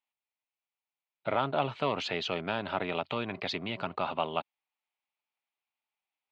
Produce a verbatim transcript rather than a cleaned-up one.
Rand al'Thor seisoi mäenharjalla toinen käsi miekan kahvalla.